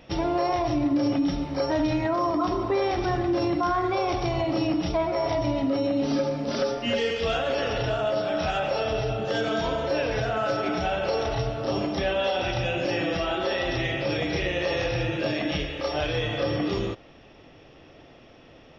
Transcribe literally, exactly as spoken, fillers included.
अरे ओ हम पे मरने वाले तेरी खैर में, ये पर्दा हटा दो जरा मुखड़ा दिखा दो, हम प्यार करने वाले हैं कोई गैर नहीं। अरे